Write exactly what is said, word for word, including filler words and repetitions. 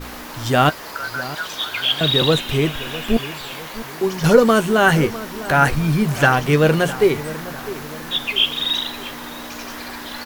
या व्यवस्थेत गोंधळ माजला आहे, काहीही जागेवर नसते.